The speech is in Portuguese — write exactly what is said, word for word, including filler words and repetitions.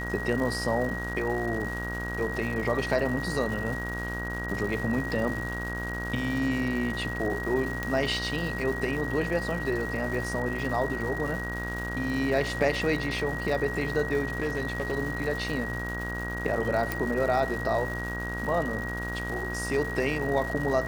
Você ter noção, eu, eu tenho, eu jogo Skyrim há muitos anos, né? Eu joguei por muito tempo. E, tipo, eu, na Steam eu tenho duas versões dele. Eu tenho a versão original do jogo, né? E a Special Edition que a Bethesda deu de presente pra todo mundo que já tinha. Que era o gráfico melhorado e tal. Mano, tipo, se eu tenho acumulado